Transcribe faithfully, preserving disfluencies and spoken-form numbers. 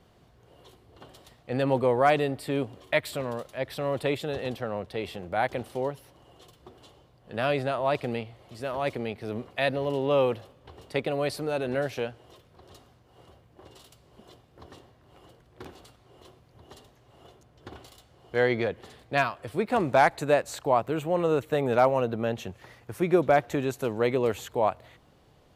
And then we'll go right into external, external rotation and internal rotation, back and forth. And now he's not liking me. He's not liking me because I'm adding a little load, taking away some of that inertia. Very good. Now, if we come back to that squat, there's one other thing that I wanted to mention. If we go back to just a regular squat,